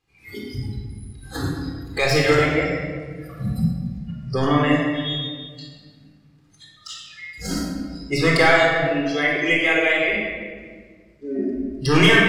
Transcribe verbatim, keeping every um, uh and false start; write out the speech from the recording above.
कैसे जोड़ेंगे दोनों में? इसमें क्या ज्वाइंट के लिए क्या लगाएंगे? जूनियर